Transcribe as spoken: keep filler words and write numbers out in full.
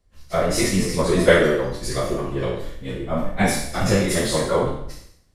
Uh, in sixteen sixty-one, so it's very, very old. It's like four hundred years old nearly. Um, and it's, I'm telling you, it's made of solid gold.